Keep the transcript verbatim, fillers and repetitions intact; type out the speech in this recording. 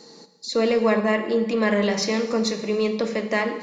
Suele guardar íntima relación con sufrimiento fetal